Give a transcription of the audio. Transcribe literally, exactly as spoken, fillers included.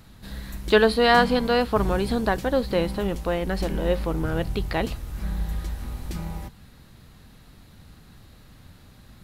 Yo lo estoy haciendo de forma horizontal, pero ustedes también pueden hacerlo de forma vertical.